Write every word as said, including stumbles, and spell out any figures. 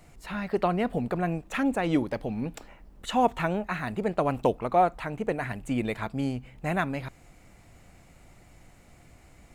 ใช่คือตอนนี้ผมกำลังชั่งใจอยู่แต่ผมชอบทั้งอาหารที่เป็นตะวันตกแล้วก็ทั้งที่เป็นอาหารจีนเลยครับมีแนะนำไหมครับ